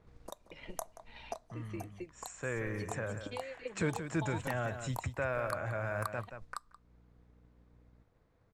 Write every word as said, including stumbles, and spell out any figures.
C'est tu tu tu deviens un tic tac.